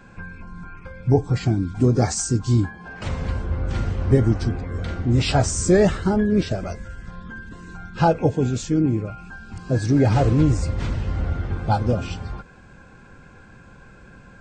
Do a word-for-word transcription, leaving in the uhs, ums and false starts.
بکشن دو دستگی به وجود نشسته هم می شود. هر اپوزیسیونی را از روی هر میزی برداشت.